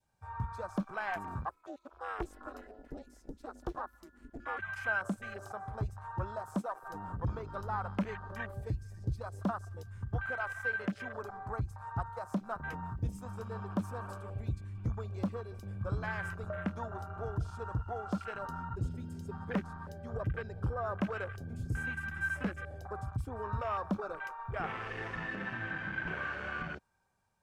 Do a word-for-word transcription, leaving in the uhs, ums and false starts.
Just blast. I feel your mind spinning in place, just perfect. You know you try and see it someplace with less suffering, or make a lot of big blue faces just hustling. What could I say that you would embrace? I guess nothing. This isn't an attempt to reach you and your hitters. The last thing you do is bullshitter, bullshitter. The streets is a bitch. You up in the club with her. You should cease and desist, but you're too in love with her. Yeah.